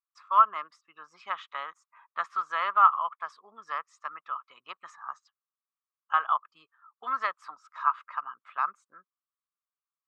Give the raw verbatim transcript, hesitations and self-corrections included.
vornimmst, wie du sicherstellst, dass du selber auch das umsetzt, damit du auch die Ergebnisse hast. Weil auch die Umsetzungskraft kann man pflanzen.